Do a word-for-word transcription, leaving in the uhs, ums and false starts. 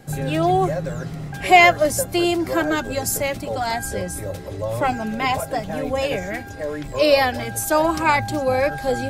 You have a steam come up your safety glasses from the mask that you wear, and it's so hard to work because you